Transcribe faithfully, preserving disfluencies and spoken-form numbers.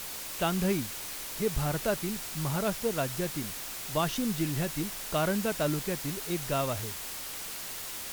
चांधई हे भारतातील महाराष्ट्र राज्यातील वाशिम जिल्ह्यातील कारंजा तालुक्यातील एक गाव आहे.